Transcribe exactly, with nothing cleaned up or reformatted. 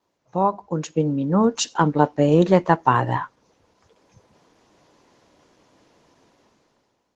Poc uns vint minuts amb la paella tapada.